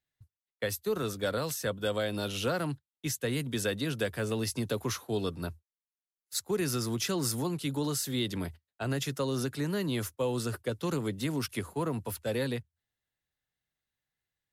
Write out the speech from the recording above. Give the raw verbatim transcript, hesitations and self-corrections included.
Костер разгорался, обдавая нас жаром, и стоять без одежды оказалось не так уж холодно. Вскоре зазвучал звонкий голос ведьмы. Она читала заклинание, в паузах которого девушки хором повторяли